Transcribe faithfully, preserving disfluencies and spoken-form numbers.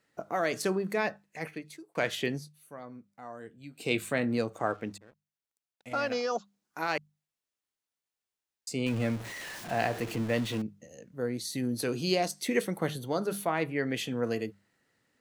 All right, so we've got actually two questions from our U K friend Neil Carpenter. And Hi, Neil. I seeing him uh, at the convention uh, very soon. So he asked two different questions. One's a five-year mission related.